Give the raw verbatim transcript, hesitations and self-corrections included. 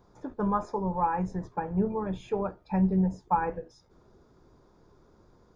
Most of the muscle arises by numerous short tendinous fibers.